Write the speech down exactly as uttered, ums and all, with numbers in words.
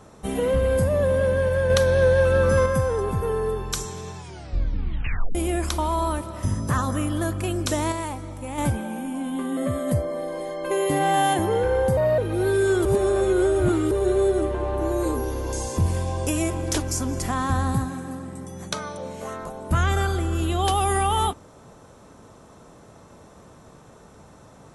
Your heart, I'll be looking back at you. Yeah. It took some time, but finally you're all